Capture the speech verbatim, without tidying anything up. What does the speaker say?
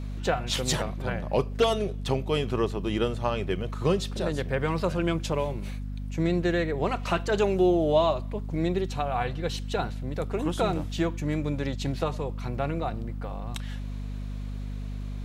쉽지 않을 쉽지 겁니다. 네. 어떤 정권이 들어서도 이런 상황이 되면 그건 쉽지 않습니다. 이제 배 변호사 설명처럼 주민들에게 워낙 가짜 정보와 또 국민들이 잘 알기가 쉽지 않습니다. 그러니까 그렇습니다. 지역 주민분들이 짐 싸서 간다는 거 아닙니까?